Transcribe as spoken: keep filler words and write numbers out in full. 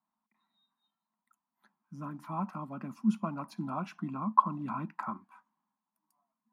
Sein Vater war der Fußball-Nationalspieler Conny Heidkamp.